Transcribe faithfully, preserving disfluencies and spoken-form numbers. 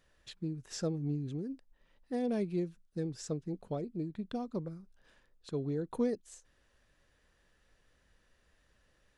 me with some amusement, and I give them something quite new to talk about. So we are quits.